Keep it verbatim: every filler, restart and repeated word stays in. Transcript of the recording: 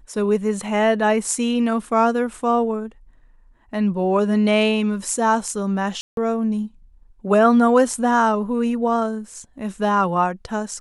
So with his head I see no farther forward, and bore the name of Cecil Mascheroni. Well knowest thou who he was, if thou art Tusk.